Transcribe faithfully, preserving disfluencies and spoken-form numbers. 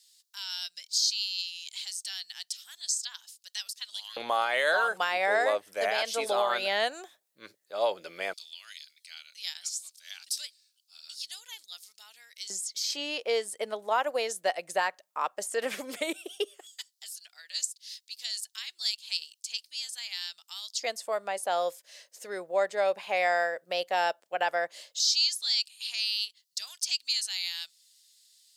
Um, she has done a ton of stuff, but that was kind of like her Longmire. Longmire, love that. The Mandalorian. On... Oh, the Mandalorian. Got it. Yes. I love that. But uh, you know what I love about her is she is in a lot of ways the exact opposite of me as an artist, because I'm like, hey, take me as I am. I'll transform myself through wardrobe, hair, makeup, whatever. She's like, hey, don't take me as I am.